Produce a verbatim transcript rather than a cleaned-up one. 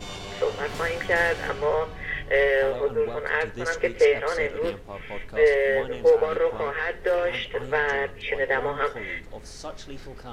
صحبت خواهیم کرد. اما حضورتون عرض کنم که تهران امروز غبار رو خواهد داشت و پیشین دما هم